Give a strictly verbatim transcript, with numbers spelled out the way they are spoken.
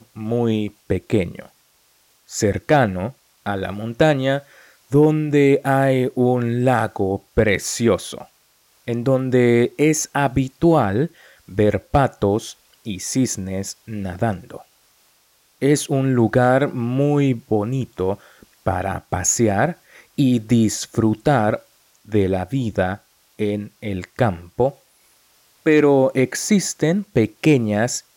muy pequeño, cercano a la montaña, donde hay un lago precioso, en donde es habitual ver patos y cisnes nadando. Es un lugar muy bonito para pasear y disfrutar de la vida en el campo, pero existen pequeñas